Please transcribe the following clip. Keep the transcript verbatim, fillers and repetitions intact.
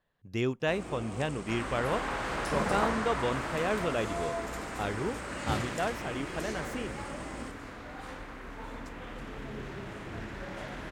দেউতাই সন্ধিয়া নদীৰ পাৰত প্ৰকাণ্ড বনফায়াৰ জ্বলাই দিব আৰু আমি তাৰ চাৰিওফালে নাচিম